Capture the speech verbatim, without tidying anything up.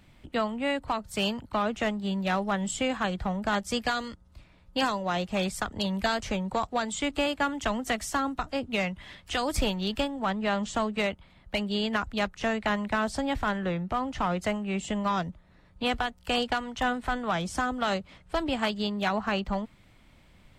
用於擴展改進現有運輸系統嘅資金。呢項為期十年嘅全國運輸基金總值三百億元，早前已經醞釀數月，並已納入最近嘅新一份聯邦財政預算案。呢一筆基金將分為三類，分別係現有系統